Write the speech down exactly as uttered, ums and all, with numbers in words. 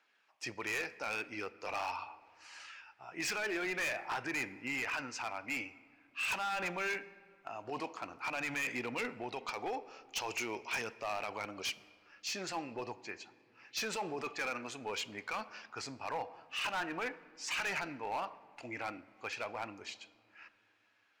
디브리의 딸이었더라. 이스라엘 여인의 아들인 이 한 사람이 하나님을 모독하는, 하나님의 이름을 모독하고 저주하였다라고 하는 것입니다. 신성 모독죄죠. 신성 모독죄라는 것은 무엇입니까? 그것은 바로 하나님을 살해한 것과 동일한 것이라고 하는 것이죠.